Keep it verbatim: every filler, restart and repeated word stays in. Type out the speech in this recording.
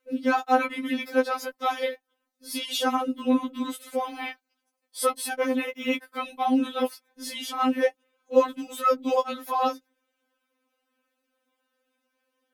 یا عربی میں لکھا جا سکتا ہے۔ ذیشان دونوں درست فارم ہیں۔ سب سے پہلے ایک کمپاؤنڈ لفظ ذیشان ہے اور دوسرا دو الفاظ